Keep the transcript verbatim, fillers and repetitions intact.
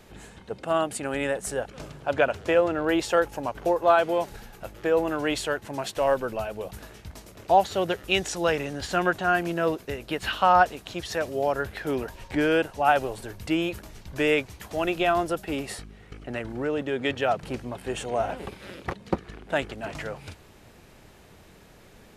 the pumps, you know, any of that stuff. I've got a fill and a recirc for my port live well, a fill and a recirc for my starboard live well. Also, they're insulated. In the summertime, you know, it gets hot, it keeps that water cooler. Good live wells, they're deep, big, twenty gallons a piece, and they really do a good job keeping my fish alive. Thank you, Nitro.